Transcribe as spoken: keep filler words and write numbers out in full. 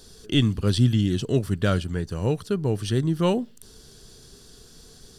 in Brazilië is ongeveer duizend meter hoogte boven zeeniveau.